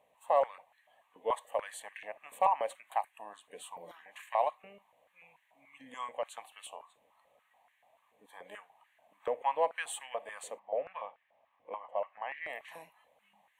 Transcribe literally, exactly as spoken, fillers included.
fala. Eu gosto de falar isso sempre, a gente não fala mais com quatorze pessoas, a gente fala com um milhão e quatrocentas pessoas. Entendeu? Então quando uma pessoa dessa bomba, ela vai falar com mais gente.